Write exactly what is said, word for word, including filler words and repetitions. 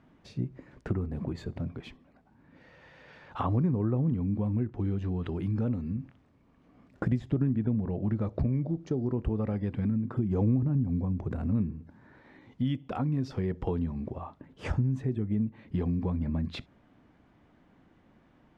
드러내고 있었던 것입니다. 아무리 놀라운 영광을 보여주어도 인간은 그리스도를 믿음으로 우리가 궁극적으로 도달하게 되는 그 영원한 영광보다는 이 땅에서의 번영과 현세적인 영광에만 집